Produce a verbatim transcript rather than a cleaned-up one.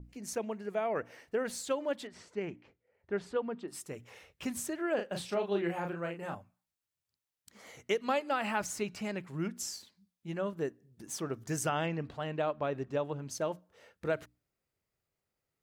seeking someone to devour. There is so much at stake. There's so much at stake. Consider a, a struggle you're having right now. It might not have satanic roots, you know, that, that sort of designed and planned out by the devil himself, but I